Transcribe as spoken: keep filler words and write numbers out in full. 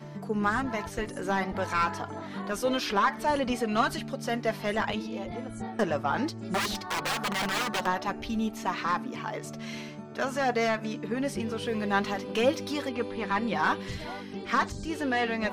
Kuman wechselt seinen Berater. Das ist so eine Schlagzeile, die ist in neunzig Prozent der Fälle eigentlich eher irrelevant. Nicht aber, wenn der neue Berater Pini Zahavi heißt. Das ist ja der, wie Hoeneß ihn so schön genannt hat, geldgierige Piranha. Hat diese Meldung jetzt